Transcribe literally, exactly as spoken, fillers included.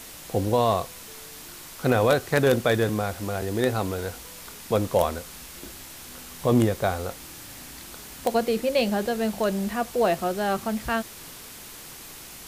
ผมก็ขนาดว่าแค่เดินไปเดินมาธรรมดายังไม่ได้ทำเลยนะวันก่อนอ่ะก็มีอาการแล้วปกติพี่เน่งเขาจะเป็นคนถ้าป่วยเขาจะค่อนข้าง